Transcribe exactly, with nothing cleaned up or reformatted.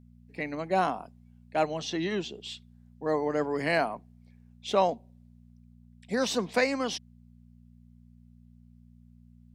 the kingdom of God. God wants to use us, wherever, whatever we have. So, here's some famous